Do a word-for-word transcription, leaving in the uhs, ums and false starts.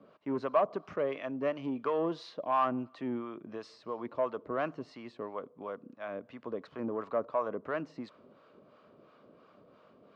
He was about to pray, and then he goes on to this, what we call the parentheses, or what, what uh, people that explain the Word of God call it a parentheses.